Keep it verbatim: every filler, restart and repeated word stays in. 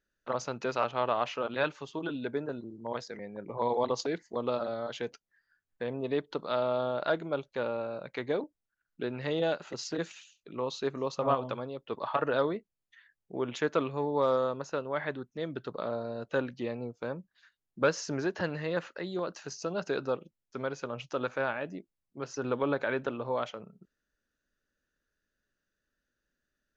مثلا تسعة شهر عشرة، اللي هي الفصول اللي بين المواسم، يعني اللي هو ولا صيف ولا شتاء. فاهمني ليه بتبقى أجمل ك... كجو؟ لأن هي في الصيف اللي هو الصيف اللي هو سبعة اه وثمانية بتبقى حر قوي، والشتاء اللي هو مثلا واحد واتنين بتبقى تلج يعني، فاهم؟ بس ميزتها إن هي في أي وقت في السنة تقدر تمارس الأنشطة اللي فيها عادي. بس اللي بقولك عليه ده اللي هو عشان